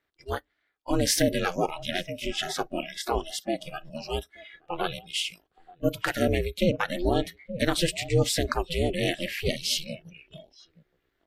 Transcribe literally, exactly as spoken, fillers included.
Du moins, on essaie de l'avoir en direct de Kinshasa pour l'instant. On espère qu'il va nous rejoindre pendant l'émission. Notre quatrième invité, pas des moindres, est dans ce studio cinquante et un de R F I à ici.